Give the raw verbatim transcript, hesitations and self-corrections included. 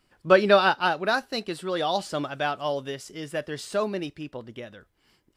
But you know, I, I, what I think is really awesome about all of this is that there's so many people together.